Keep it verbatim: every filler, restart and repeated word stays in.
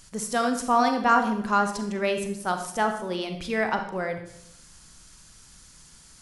The stones falling about him caused him to raise himself stealthily and peer upward.